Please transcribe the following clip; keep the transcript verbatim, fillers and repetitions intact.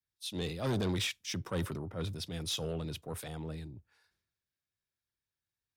It's me. Other than we sh- should pray for the repose of this man's soul and his poor family and